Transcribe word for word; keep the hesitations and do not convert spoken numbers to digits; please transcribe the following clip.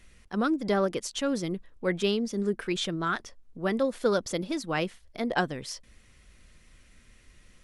Among the delegates chosen were James and Lucretia Mott, Wendell Phillips and his wife, and others.